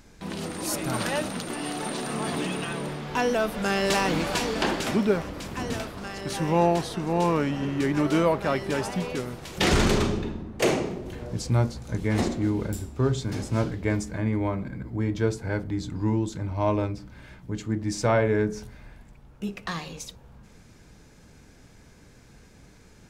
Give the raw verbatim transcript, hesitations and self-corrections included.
Stop. I love my life. L'odeur. Parce que souvent, souvent, il y a une odeur caractéristique. It's not against you as a person, it's not against anyone. We just have these rules in Holland, which we decided. Big eyes.